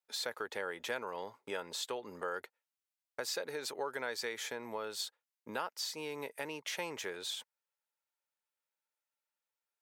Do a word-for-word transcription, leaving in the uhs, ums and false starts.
Secretary-General Jens Stoltenberg has said his organization was not seeing any changes